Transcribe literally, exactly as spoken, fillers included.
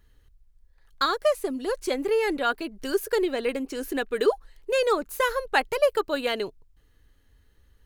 ఆకాశంలో చంద్రయాన్ రాకెట్ దూసుకుని వెళ్ళడం చూసినప్పుడు నేను ఉత్సాహం పట్టలేకపోయాను.